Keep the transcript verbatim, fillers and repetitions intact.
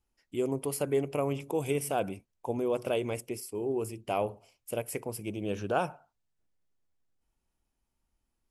e eu não tô sabendo pra onde correr, sabe? Como eu atrair mais pessoas e tal. Será que você conseguiria me ajudar?